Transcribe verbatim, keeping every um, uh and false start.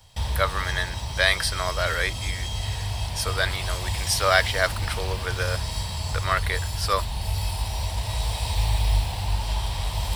government and banks and all that, right? You so then you know we can still actually have control over the the market. So